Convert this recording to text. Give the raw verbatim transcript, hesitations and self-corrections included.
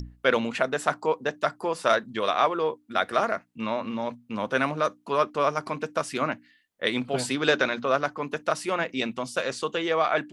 pero muchas de, esas de estas cosas yo las hablo la clara, no, no, no tenemos la, todas las contestaciones, es imposible sí. tener todas las contestaciones y entonces eso te lleva al